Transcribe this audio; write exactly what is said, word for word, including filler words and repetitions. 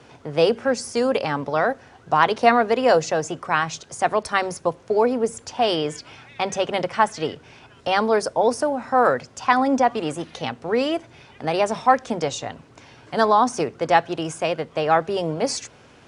They pursued Ambler. Body camera video shows he crashed several times before he was tased and taken into custody. Ambler's also heard telling deputies he can't breathe and that he has a heart condition. In a lawsuit, the deputies say that they are being mistreated.